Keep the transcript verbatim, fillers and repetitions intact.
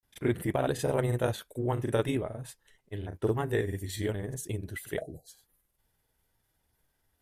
Principales herramientas cuantitativas en la toma de decisiones industriales.